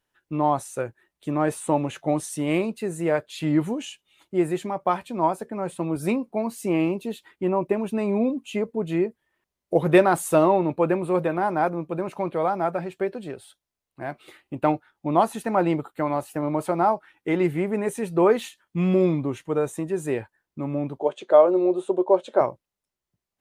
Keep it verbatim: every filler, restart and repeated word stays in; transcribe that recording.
nossa que nós somos conscientes e ativos, e existe uma parte nossa que nós somos inconscientes e não temos nenhum tipo de ordenação, não podemos ordenar nada, não podemos controlar nada a respeito disso, né? Então, o nosso sistema límbico, que é o nosso sistema emocional, ele vive nesses dois mundos, por assim dizer, no mundo cortical e no mundo subcortical.